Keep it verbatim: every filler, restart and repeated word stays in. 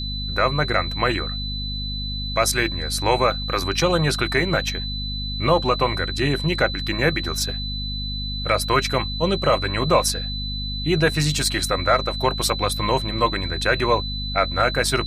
Давногранд-майор. Последнее слово прозвучало несколько иначе, но Платон Гордеев ни капельки не обиделся. Росточком он и правда не удался, и до физических стандартов корпуса пластунов немного не дотягивал, однако сюрприз